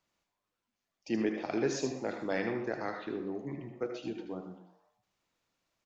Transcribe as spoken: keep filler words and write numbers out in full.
Die Metalle sind nach Meinung der Archäologen importiert worden.